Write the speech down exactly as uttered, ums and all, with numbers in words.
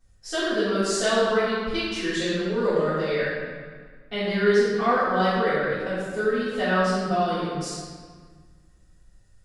Some of the most celebrated pictures in the world are there, and there is an art library of thirty thousand volumes.